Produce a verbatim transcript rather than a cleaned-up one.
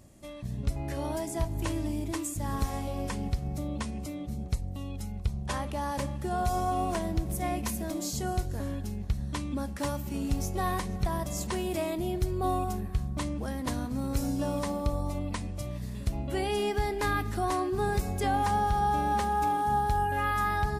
'Cause I feel it inside. I gotta go and take some sugar. My coffee's not that sweet anymore when I'm alone. Baby, knock on the door. I'll